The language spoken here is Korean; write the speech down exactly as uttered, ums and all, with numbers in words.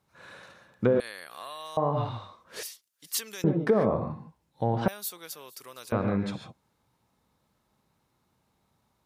네. 네. 아, 이쯤 되니까 어, 사연 속에서 드러나지 않은 저